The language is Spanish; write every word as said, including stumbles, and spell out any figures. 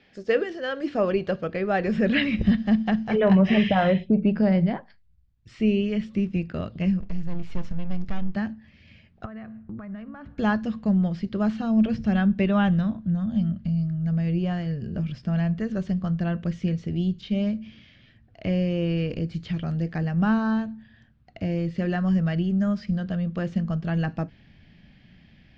Estoy mencionando mis favoritos porque hay varios en realidad. El lomo saltado es típico de allá. Sí, es típico, es, es delicioso, a mí me encanta. Ahora, bueno, hay más platos como si tú vas a un restaurante peruano, ¿no? En, en la mayoría de los restaurantes vas a encontrar, pues sí, el ceviche, eh, el chicharrón de calamar, eh, si hablamos de marinos, si no, también puedes encontrar la papa